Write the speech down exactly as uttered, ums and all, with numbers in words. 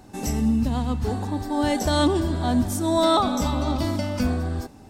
无看破会当安怎？